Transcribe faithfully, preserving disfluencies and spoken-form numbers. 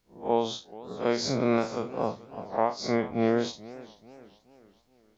was placed in the method of approximate nearest